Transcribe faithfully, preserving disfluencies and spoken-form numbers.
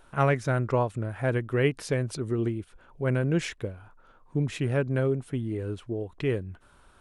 Alexandrovna had a great sense of relief when Annushka, whom she had known for years, walked in.